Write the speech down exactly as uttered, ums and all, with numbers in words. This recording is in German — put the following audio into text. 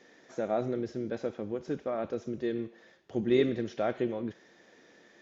der Rasen ein bisschen besser verwurzelt war, hat das mit dem Problem, mit dem Starkregen